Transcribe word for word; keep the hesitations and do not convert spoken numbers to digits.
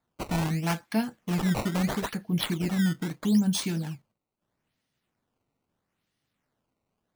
En l'acte, les incidències que consideren oportú mencionar.